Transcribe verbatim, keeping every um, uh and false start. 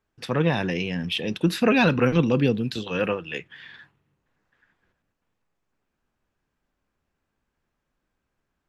بتتفرجي على ايه؟ انا مش انت كنت بتتفرجي على ابراهيم الابيض وانت صغيره ولا ايه؟